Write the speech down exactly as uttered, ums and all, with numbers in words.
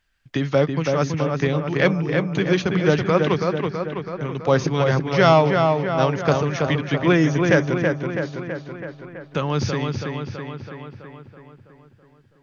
Teve, vai Teve, continuar vai se mantendo. É muito a estabilidade que ela trouxe. No pós-Segunda Guerra Mundial, na unificação do espírito inglês, etcétera. Então, assim.